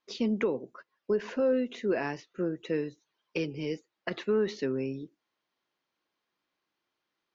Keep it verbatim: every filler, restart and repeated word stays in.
Tiandok referred to as Brutus in his "Adversary".